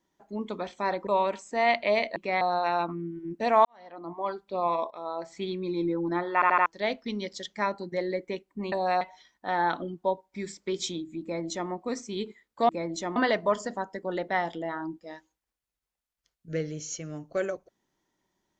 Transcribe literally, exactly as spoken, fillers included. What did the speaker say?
appunto per fare corse e che ehm, però erano molto eh, simili le une all'altra e quindi ha cercato delle tecniche eh, un po' più specifiche, diciamo così, come, diciamo, come le borse fatte con le perle anche. Bellissimo. Quello